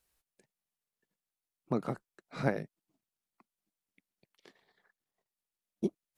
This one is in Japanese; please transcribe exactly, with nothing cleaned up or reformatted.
まあ、がはい。い